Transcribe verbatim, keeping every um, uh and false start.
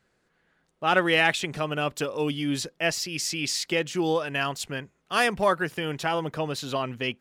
A lot of reaction coming up to O U's S E C schedule announcement. I am Parker Thune. Tyler McComas is on vacation.